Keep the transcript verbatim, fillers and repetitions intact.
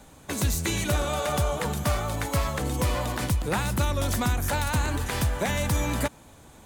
Onze stilo, laat alles maar gaan. Wij doen